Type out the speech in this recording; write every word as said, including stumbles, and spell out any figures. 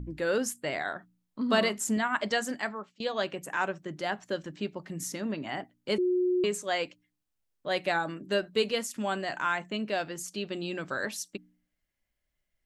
goes there, mm-hmm. but it's not, it doesn't ever feel like it's out of the depth of the people consuming it. It's like, like um the biggest one that I think of is Steven Universe.